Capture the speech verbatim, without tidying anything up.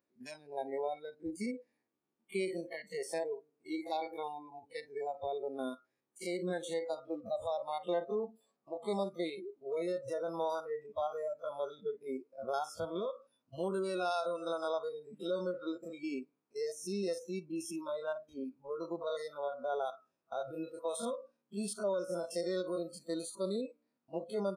ఘనంగా నివాళులర్పించి cake cut చేశారు. ఈ కార్యక్రమంలో ముఖ్య అతిథిగా పాల్గొన్న చైర్మన్ షేక్ అబ్దుల్ గఫార్ మాట్లాడుతూ ముఖ్యమంత్రి వైఎస్ జగన్మోహన్ రెడ్డి పాదయాత్ర మొదలుపెట్టి రాష్ట్రంలో మూడు వేల ఆరు వందల నలభై ఎనిమిది కిలోమీటర్లు తిరిగి ఎస్సీ ఎస్టీ బీసీ మైనార్టీ బడుగు బలహీన వర్గాల అభ్యున్నతి కోసం తీసుకోవాల్సిన చర్యల గురించి తెలుసుకొని ముఖ్యమంత్రి